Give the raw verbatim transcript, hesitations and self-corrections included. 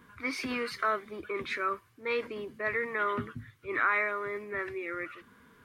This use of the intro may be better known in Ireland than the original.